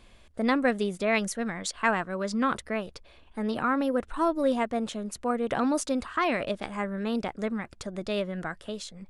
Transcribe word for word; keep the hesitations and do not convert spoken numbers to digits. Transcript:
The number of these daring swimmers, however, was not great, and the army would probably have been transported almost entire if it had remained at Limerick till the day of embarkation.